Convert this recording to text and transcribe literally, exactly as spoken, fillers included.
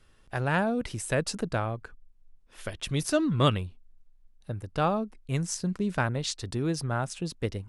Aloud he said to the dog, "Fetch me some money," and the dog instantly vanished to do his master's bidding.